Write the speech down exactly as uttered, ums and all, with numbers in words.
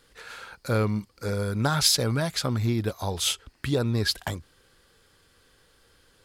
Um, uh, naast zijn werkzaamheden als pianist en